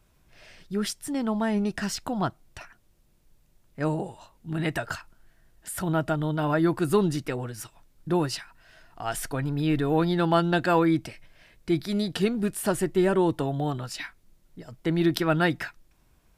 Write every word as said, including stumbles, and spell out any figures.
義経の前にかしこまった「よう宗隆、そなたの名はよく存じておるぞ。どうじゃ、あそこに見える扇の真ん中をいて敵に見物させてやろうと思うのじゃ。やってみる気はないか。」